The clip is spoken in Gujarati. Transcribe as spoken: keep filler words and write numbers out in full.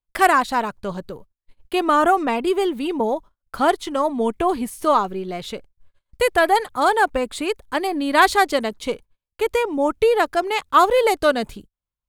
ખરેખર આશા રાખતો હતો કે મારો મેડીવેલ વીમો ખર્ચનો મોટો હિસ્સો આવરી લેશે. તે તદ્દન અનપેક્ષિત અને નિરાશાજનક છે કે તે મોટી રકમને આવરી લેતો નથી.